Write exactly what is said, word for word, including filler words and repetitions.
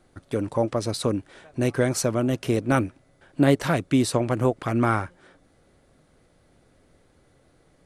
จนของประชาชนในแขวงสะวรรณเขตนั้นในท้ายปีสองพันหกผ่านมา